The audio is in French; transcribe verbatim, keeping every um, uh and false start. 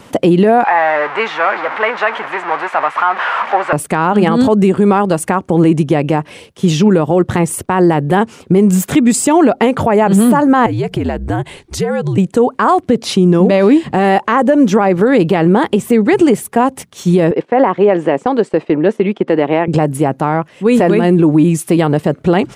Et là, euh, déjà, il y a plein de gens qui disent, mon Dieu, ça va se rendre aux Oscars. Il y a entre mm-hmm. autres des rumeurs d'Oscars pour Lady Gaga, qui joue le rôle principal là-dedans. Mais une distribution là, incroyable. Mm-hmm. Salma Hayek est là-dedans, Jared Leto, Al Pacino, ben oui. euh, Adam Driver également. Et c'est Ridley Scott qui euh, fait la réalisation de ce film-là. C'est lui qui était derrière Gladiateur, oui, Thelma oui. and Louise. Il en a fait plein.